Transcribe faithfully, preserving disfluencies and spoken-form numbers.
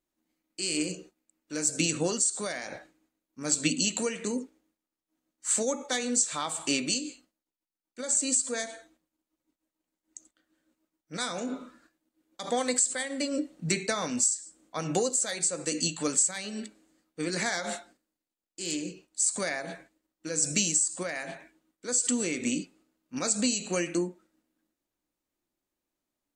A plus B whole square must be equal to four times half A B plus C square. Now, upon expanding the terms on both sides of the equal sign, we will have A square plus B square plus two A B must be equal to